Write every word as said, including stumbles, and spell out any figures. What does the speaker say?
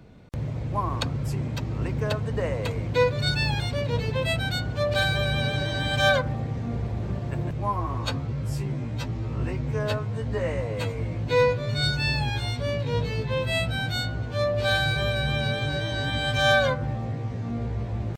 One, two, lick of the day. One, two, lick of the day.